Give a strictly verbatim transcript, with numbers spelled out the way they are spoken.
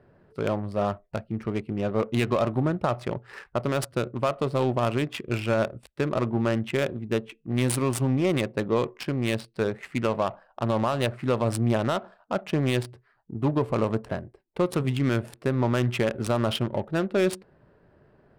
stoją za takim człowiekiem i jego, jego argumentacją. Natomiast warto zauważyć, że w tym argumencie widać niezrozumienie tego, czym jest chwilowa anomalia, chwilowa zmiana, a czym jest długofalowy trend. To, co widzimy w tym momencie za naszym oknem, to jest